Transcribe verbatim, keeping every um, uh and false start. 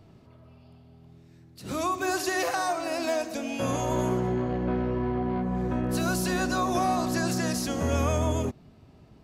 Too busy howling at the moon to see the walls as they surround.